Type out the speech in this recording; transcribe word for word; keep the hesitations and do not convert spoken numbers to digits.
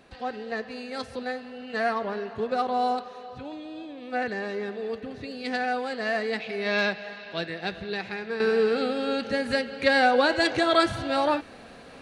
والذي يصلى النار الكبرى ثم لا يموت فيها ولا يحيا قد أفلح من تزكى وذكر اسم ربه